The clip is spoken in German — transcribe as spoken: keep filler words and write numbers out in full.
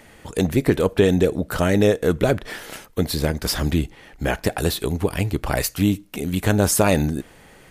entwickelt, ob der in der Ukraine äh, bleibt. Und Sie sagen, das haben die Märkte alles irgendwo eingepreist. Wie, wie kann das sein?